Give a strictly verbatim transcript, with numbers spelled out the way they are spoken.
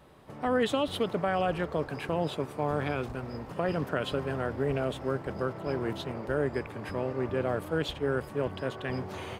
Our results with the biological control so far has been quite impressive. In our greenhouse work at Berkeley, we've seen very good control. We did our first year of field testing